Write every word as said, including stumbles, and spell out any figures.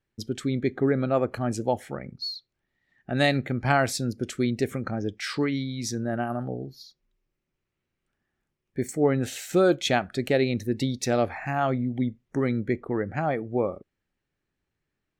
between Bikurim and other kinds of offerings, and then comparisons between different kinds of trees and then animals, before in the third chapter getting into the detail of how you, we bring Bikurim, how it works.